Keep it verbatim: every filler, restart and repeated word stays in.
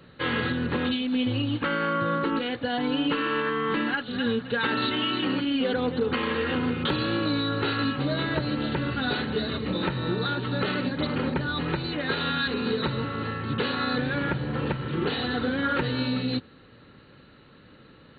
君に届けたい懐かしい喜びをいつまでも忘れが出てた未来を Together forever